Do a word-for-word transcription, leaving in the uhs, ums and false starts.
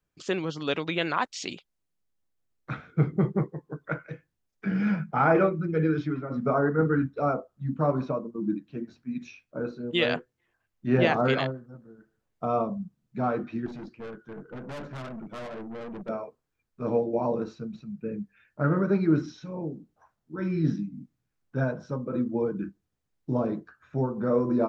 Nixon was literally a Nazi. Right. I don't think I knew that she was Nazi, but I remember uh, you probably saw the movie The King's Speech, I assume. Yeah. Right? Yeah, yeah, I, I remember um, Guy Pearce's character. That's kind of how I learned about the whole Wallace Simpson thing. I remember thinking it was so crazy that somebody would like forego the